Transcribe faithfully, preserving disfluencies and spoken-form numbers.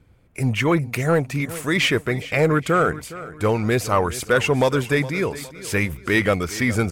Enjoy guaranteed free shipping and returns. Don't miss our special Mother's Day deals. Save big on the season's